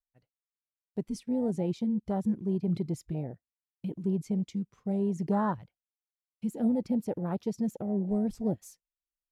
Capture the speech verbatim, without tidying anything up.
But this realization doesn't lead him to despair. It leads him to praise God. His own attempts at righteousness are worthless.